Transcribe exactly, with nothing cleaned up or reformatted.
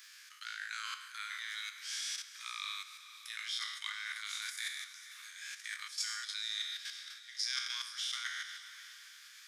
Example of respect.